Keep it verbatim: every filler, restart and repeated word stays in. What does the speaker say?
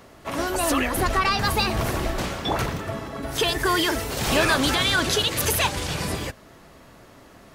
運命には逆らいません。健康よ、世の乱れを切り尽くせ。